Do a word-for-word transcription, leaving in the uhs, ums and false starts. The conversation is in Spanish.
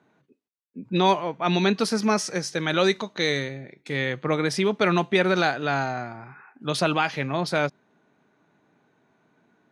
no, a momentos es más este, melódico que, que progresivo, pero no pierde la, la, lo salvaje, ¿no? O sea,